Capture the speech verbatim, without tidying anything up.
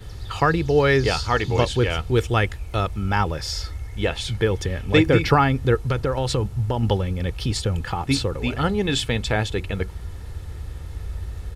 Hardy Boys. Yeah, Hardy Boys. But with, yeah. with like uh, malice. Yes, built in. Like they, they're the, trying, they're, but they're also bumbling in a Keystone Cops the, sort of the way. The Onion is fantastic, and the